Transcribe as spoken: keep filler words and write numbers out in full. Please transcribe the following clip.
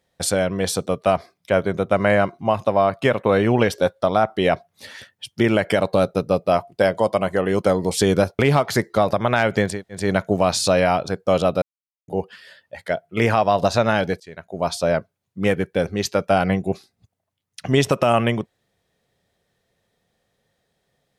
missä tota, käytiin tätä meidän mahtavaa kiertueen julistetta läpi ja Ville kertoi, että tota, teidän kotonakin oli juteltu siitä lihaksikkaalta, mä näytin siinä kuvassa ja sitten toisaalta niin ehkä lihavalta sä näytit siinä kuvassa ja mietitte, että mistä tämä niin kuin, mistä tämä on niin kuin